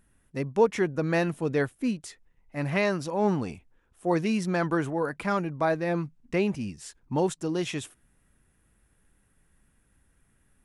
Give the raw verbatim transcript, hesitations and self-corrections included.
They butchered the men for their feet and hands only, for these members were accounted by them dainties, most delicious